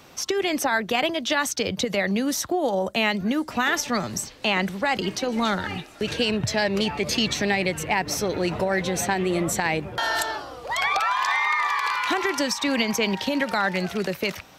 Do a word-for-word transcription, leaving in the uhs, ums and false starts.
Students are getting adjusted to their new school and new classrooms and ready to learn. We came to meet the teacher night. It's absolutely gorgeous on the inside. Hundreds of students in kindergarten through the fifth